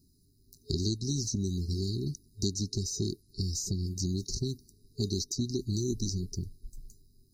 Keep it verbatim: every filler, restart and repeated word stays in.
L'église du Mémorial, dédicacée à saint Dimitri, est de style néo-byzantin.